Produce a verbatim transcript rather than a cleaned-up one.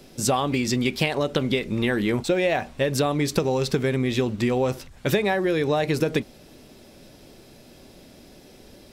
zombies and you can't let them get near you. So yeah, add zombies to the list of enemies you'll deal with. The thing I really like is that the